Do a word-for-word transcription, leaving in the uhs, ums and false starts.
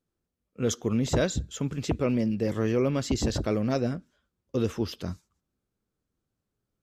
Les cornises són principalment de rajola massissa escalonada o de fusta.